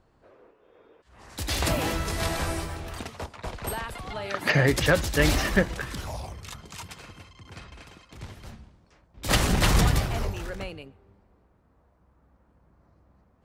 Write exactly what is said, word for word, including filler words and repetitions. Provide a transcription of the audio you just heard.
Last player. Okay, Jet stinked. One enemy remaining.